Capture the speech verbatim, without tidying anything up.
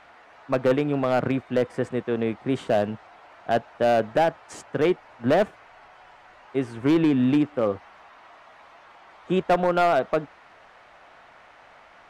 magaling yung mga reflexes nito ni Christian. At uh, that straight left is really lethal. Kita mo na, pag